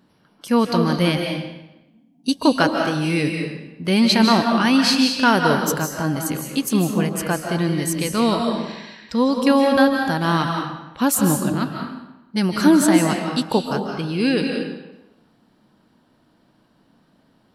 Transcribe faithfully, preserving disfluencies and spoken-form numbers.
京都までイコカっていう電車の アイシー カードを使ったんですよ。いつもこれ使ってるんですけど、東京だったらパスモかな？でも関西はイコカっていう